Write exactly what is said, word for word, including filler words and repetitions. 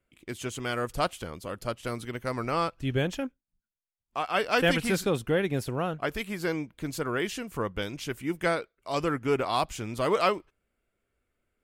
it's just a matter of touchdowns. Are touchdowns going to come or not? Do you bench him? I, I, I San think Francisco's great against the run. I think he's in consideration for a bench. If you've got other good options, I would. I,